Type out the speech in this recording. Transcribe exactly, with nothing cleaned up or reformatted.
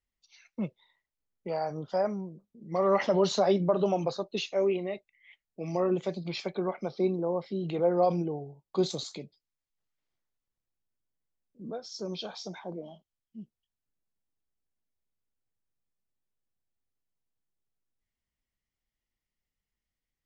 يعني فاهم، مره رحنا بورسعيد برضو ما انبسطتش قوي هناك. والمره اللي فاتت مش فاكر رحنا فين، اللي هو فيه جبال رمل وقصص كده. بس مش احسن حاجه يعني.